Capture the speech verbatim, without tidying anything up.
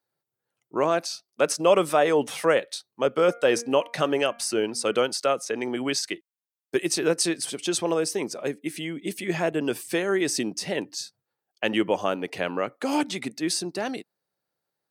Right? That's not a veiled threat. My birthday's not coming up soon, so don't start sending me whiskey. But it's that's it's just one of those things. If you if you had a nefarious intent and you're behind the camera, God, you could do some damage.